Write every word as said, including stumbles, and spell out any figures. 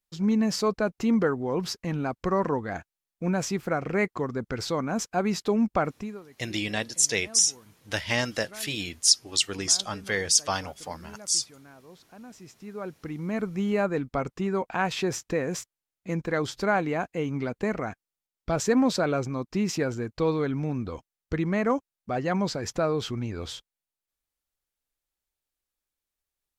Minnesota Timberwolves en la prórroga. Una cifra récord de personas ha visto un partido de... In the United States, The Hand That Feeds was released on various vinyl formats. Han asistido al primer día del partido Ashes Test entre Australia e Inglaterra. Pasemos a las noticias de todo el mundo. Primero, vayamos a Estados Unidos.